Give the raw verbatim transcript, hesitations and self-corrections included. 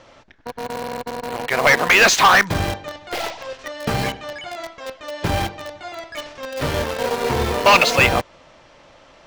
Get away from me this time! Honestly,